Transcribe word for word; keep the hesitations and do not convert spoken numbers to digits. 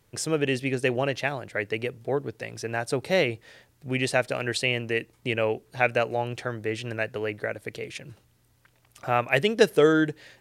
Some of it is because they want a challenge, right? They get bored with things, and that's okay. We just have to understand that, you know, have that long-term vision and that delayed gratification. Um, I think the third